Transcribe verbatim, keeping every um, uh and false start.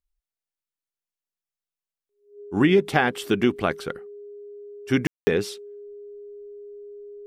Reattach the duplexer. To do this,